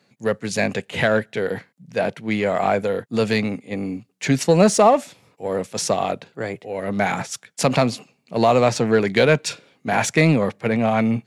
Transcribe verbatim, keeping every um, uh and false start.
represent a character that we are either living in truthfulness of or a facade, right, or a mask. Sometimes a lot of us are really good at masking or putting on